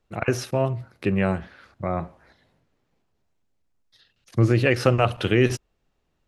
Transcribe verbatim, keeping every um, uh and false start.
Eisfahren, genial. Wow. Jetzt muss ich extra nach Dresden.